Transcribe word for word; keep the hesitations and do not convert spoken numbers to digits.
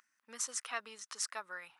Missus Kebby's discovery.